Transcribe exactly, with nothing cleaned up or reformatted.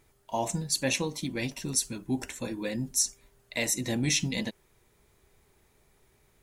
Often, specialty vehicles were booked for events as intermission entertainment.